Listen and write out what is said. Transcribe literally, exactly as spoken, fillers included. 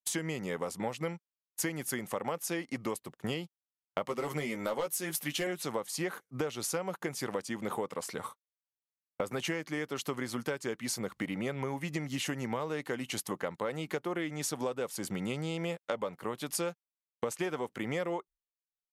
все менее возможным, ценится информация и доступ к ней, а подрывные инновации встречаются во всех, даже самых консервативных отраслях. Означает ли это, что в результате описанных перемен мы увидим еще немалое количество компаний, которые, не совладав с изменениями, обанкротятся, последовав примеру